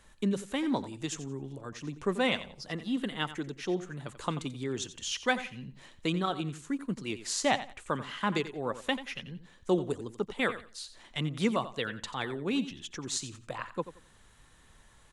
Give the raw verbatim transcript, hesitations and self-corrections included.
In the family, this rule largely prevails, and even after the children have come to years of discretion, they not infrequently accept, from habit or affection, the will of the parents, and give up their entire wages to receive back a